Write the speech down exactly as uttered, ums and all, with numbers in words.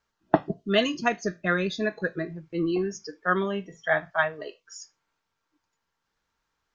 Many types of aeration equipment have been used to thermally destratify lakes.